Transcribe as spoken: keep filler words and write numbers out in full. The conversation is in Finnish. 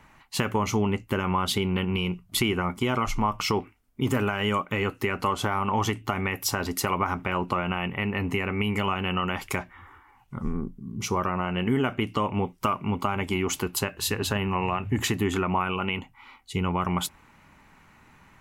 Sepon suunnittelemaan sinne, niin siitä on kierrosmaksu. Itsellä ei ole, ei ole tietoa, sehän on osittain metsää, sitten siellä on vähän peltoa ja näin. En, en tiedä, minkälainen on ehkä mm, suoranainen ylläpito, mutta, mutta ainakin just, että se, se, se ollaan yksityisillä mailla, niin siinä on varmasti